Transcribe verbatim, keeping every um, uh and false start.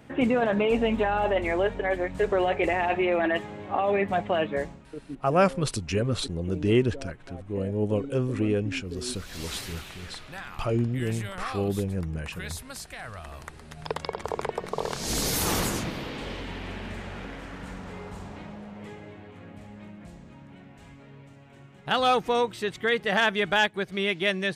You do an amazing job, and your listeners are super lucky to have you, and it's always my pleasure. I left Mister Jemison on the day detective going over every inch of the circular staircase, pounding, probing and measuring. Hello folks, it's great to have you back with me again this